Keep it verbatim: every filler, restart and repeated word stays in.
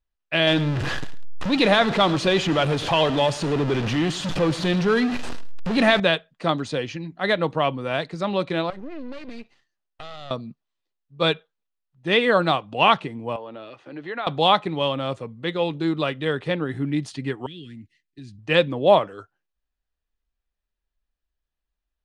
And we could have a conversation about has Pollard lost a little bit of juice post-injury. We can have that conversation. I got no problem with that because I'm looking at like, hmm, maybe. Um, but they are not blocking well enough. And if you're not blocking well enough, a big old dude like Derrick Henry who needs to get rolling is dead in the water.